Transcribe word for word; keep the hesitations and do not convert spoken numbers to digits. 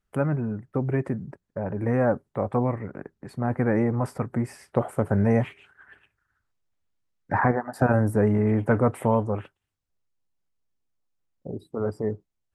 الافلام التوب ريتد، يعني اللي هي تعتبر اسمها كده ايه، ماستر بيس، تحفه فنيه. حاجه مثلا زي ذا جاد فاذر، الثلاثيه.